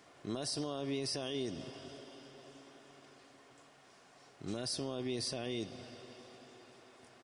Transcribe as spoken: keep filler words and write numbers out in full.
ما اسم أبي سعيد؟ ما اسم أبي سعيد؟